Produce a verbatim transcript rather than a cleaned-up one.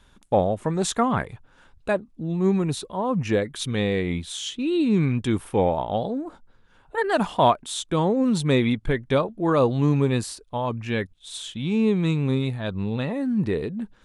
fall from the sky, that luminous objects may seem to fall, and that hot stones may be picked up where a luminous object seemingly had landed,